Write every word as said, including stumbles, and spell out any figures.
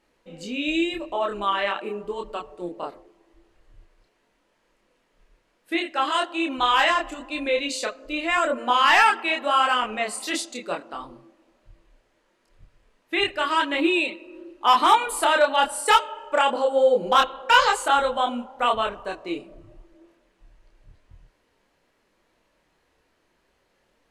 जीव और माया, इन दो तत्वों पर। फिर कहा कि माया चूंकि मेरी शक्ति है और माया के द्वारा मैं सृष्टि करता हूं। फिर कहा नहीं, अहम सर्वस्य प्रभवो मत्तः सर्वं प्रवर्तते।